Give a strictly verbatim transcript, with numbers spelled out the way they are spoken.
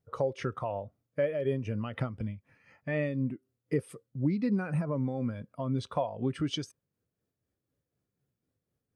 culture call at, at Engine, my company. And if we did not have a moment on this call, which was just